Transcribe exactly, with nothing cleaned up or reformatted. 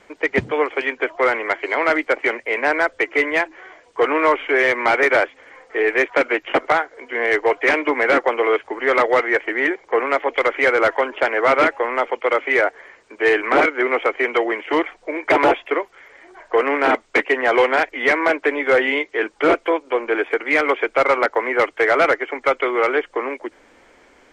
que todos los oyentes puedan imaginar. Una habitación enana, pequeña, con unos eh, maderas eh, de estas de chapa, eh, goteando humedad cuando lo descubrió la Guardia Civil, con una fotografía de la Concha Nevada, con una fotografía del mar, de unos haciendo windsurf, un camastro con una pequeña lona, y han mantenido allí el plato donde le servían los etarras la comida Ortega Lara, que es un plato de Durales con un cuchillo